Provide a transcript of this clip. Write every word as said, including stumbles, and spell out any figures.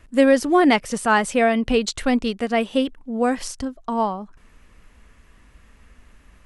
There is one exercise here on page twenty that I hate worst of all.